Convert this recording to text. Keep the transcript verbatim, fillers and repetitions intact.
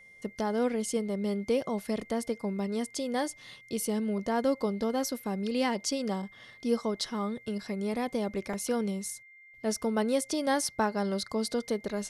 aceptado recientemente ofertas de compañías chinas y se han mudado con toda su familia a China, dijo Chang, ingeniera de aplicaciones. Las compañías chinas pagan los costos de traslado